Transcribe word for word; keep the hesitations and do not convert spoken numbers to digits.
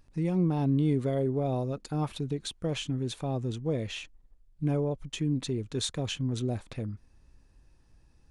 The young man knew very well that after the expression of his father's wish, no opportunity of discussion was left him.